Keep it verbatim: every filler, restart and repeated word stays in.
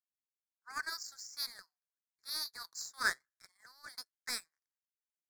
Ronald Susilo, Lee Yock Suan, and Loh Lik Peng.